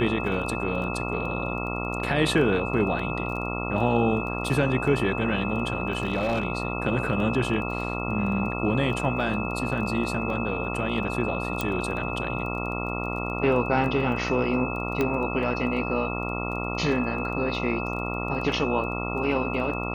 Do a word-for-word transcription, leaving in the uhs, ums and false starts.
对这个这个这个开设的会晚一点。然后计算机科学跟软件工程就是遥遥领先，可能可能就是嗯，国内创办计算机相关的专业的最早期就有这两个专业。对，我刚刚就想说，因为因为我不了解那个智能科学，啊，就是我我有了